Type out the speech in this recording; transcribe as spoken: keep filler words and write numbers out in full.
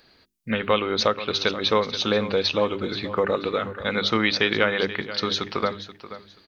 Me ei palu ju sakslastel või soomlastel enda eest laulupidusid korraldada, enne suviseid jaanilepkeid tutvutada.